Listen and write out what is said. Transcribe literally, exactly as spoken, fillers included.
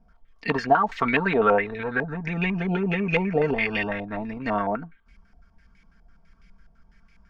It is now familiarly known